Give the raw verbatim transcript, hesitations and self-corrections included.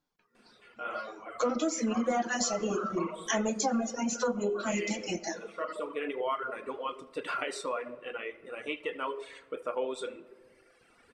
Kontuz ibili behar da sariekin, ametsa amez gaizto bihur daiteke eta. The trucks don't get any water and I don't want them to die, so I and I and I hate getting out with the hose and